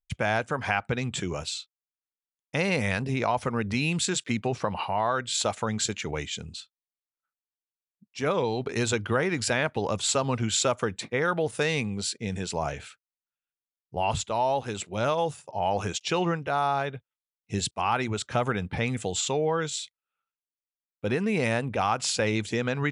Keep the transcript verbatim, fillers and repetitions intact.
bad from happening to us. And he often redeems his people from hard, suffering situations. Job is a great example of someone who suffered terrible things in his life. Lost all his wealth, all his children died, his body was covered in painful sores. But in the end, God saved him and